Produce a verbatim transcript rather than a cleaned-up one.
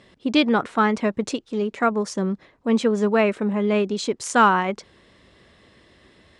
He did not find her particularly troublesome when she was away from her ladyship's side.